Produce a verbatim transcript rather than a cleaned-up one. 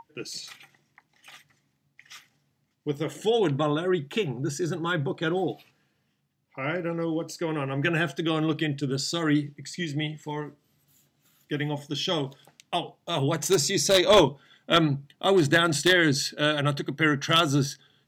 this. With a foreword by Larry King. This isn't my book at all. I don't know what's going on. I'm going to have to go and look into this. Sorry, excuse me for getting off the show. Oh, oh, what's this you say? Oh, um, I was downstairs uh, and I took a pair of trousers